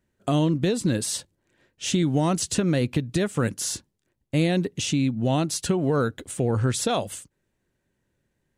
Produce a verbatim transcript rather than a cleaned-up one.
own business. She wants to make a difference, and she wants to work for herself.